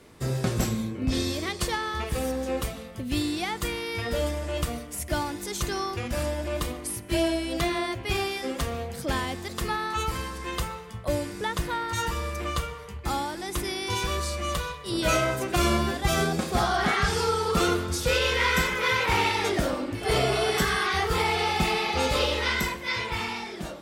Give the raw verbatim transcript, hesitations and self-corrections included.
Wir haben geschafft, wie er will, das ganze Stück, das Bühnenbild, Kleider gemacht und Plakat, alles ist jetzt parat. Vorhang auf, Stiefel hell und Bühne hell.